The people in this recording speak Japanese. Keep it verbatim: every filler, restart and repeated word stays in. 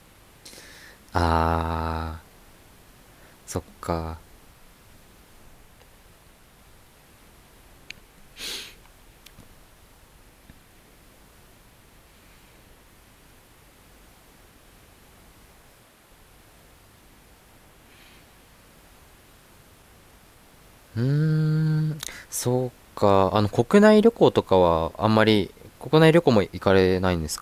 あー、そっか。うーん、そうか。あの、国内旅行とかはあんまり、国内旅行も行かれないんですか？